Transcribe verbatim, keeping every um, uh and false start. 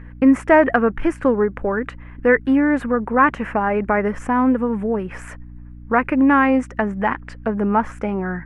Instead of a pistol report, their ears were gratified by the sound of a voice, recognized as that of the mustanger.